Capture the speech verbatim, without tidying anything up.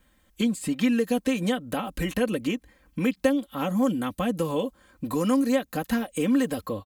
ᱤᱧ ᱥᱤᱜᱤᱞ ᱞᱮᱠᱟᱛᱮ ᱤᱧᱟᱹᱜ ᱫᱟᱜ ᱯᱷᱤᱞᱴᱟᱨ ᱞᱟᱹᱜᱤᱫ ᱢᱤᱫᱴᱟᱝ ᱟᱨᱦᱚᱸ ᱱᱟᱯᱟᱭ ᱫᱚᱦᱚ ᱜᱚᱱᱚᱝ ᱨᱮᱭᱟᱜ ᱠᱟᱛᱷᱟ ᱮᱢ ᱞᱮᱫᱟ ᱠᱚ ᱾